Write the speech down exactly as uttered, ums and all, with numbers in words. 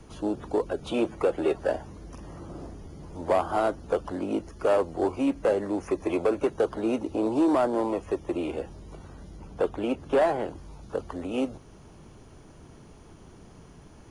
मकसूद को अचीव कर लेता है, वहाँ तकलीद का वही पहलू फितरी, बल्कि तकलीद इन्हीं मानों में फितरी है। तकलीद क्या है? तकलीद